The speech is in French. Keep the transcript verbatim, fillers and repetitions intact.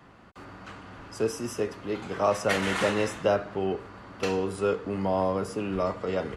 Ceci s'explique grâce à un mécanisme d'apoptose ou mort cellulaire programmée.